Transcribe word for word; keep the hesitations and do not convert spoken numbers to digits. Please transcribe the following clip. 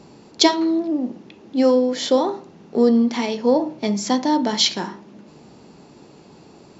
Zhang Youshuo Woon Tai Ho and Santha Bhaskar